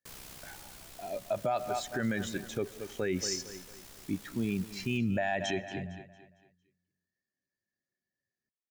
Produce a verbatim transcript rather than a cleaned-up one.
uh, about the scrimmage that took place between Team Magic and